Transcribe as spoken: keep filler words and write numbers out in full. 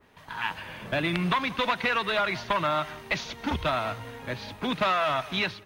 El indómito vaquero de Arizona esputa, esputa y esputa.